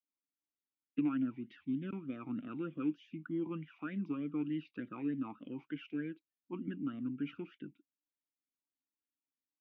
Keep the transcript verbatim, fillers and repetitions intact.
In einer Vitrine wären alle Holzfiguren fein säuberlich der Reihe nach aufgestellt und mit Namen beschriftet.